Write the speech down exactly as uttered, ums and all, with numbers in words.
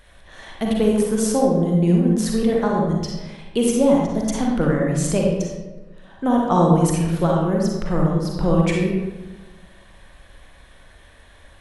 and makes the soul a new and sweeter element, is yet a temporary state. Not always can flowers, pearls, poetry,